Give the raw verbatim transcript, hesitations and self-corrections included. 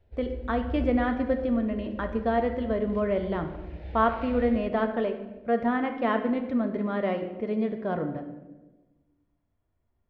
ത്തിൽ ഐക്യജനാധിപത്യ മുന്നണി അധികാരത്തിൽ വരുമ്പോഴെല്ലാം പാർട്ടിയുടെ നേതാക്കളെ പ്രധാന ക്യാബിനറ്റ് മന്ത്രിമാരായി തിരഞ്ഞെടുക്കാറുണ്ട്.